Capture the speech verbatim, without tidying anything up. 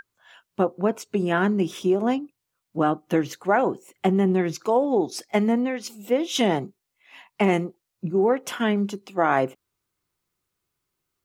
But what's beyond the healing? Well, there's growth, and then there's goals, and then there's vision. And your time to thrive